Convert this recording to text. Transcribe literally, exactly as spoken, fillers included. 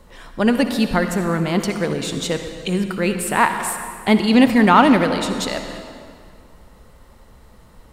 One of the key parts of a romantic relationship is great sex, and even if you're not in a relationship,